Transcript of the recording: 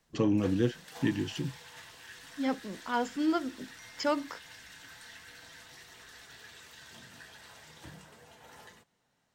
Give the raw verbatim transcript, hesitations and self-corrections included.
alınabilir. Ne diyorsun? Ya aslında çok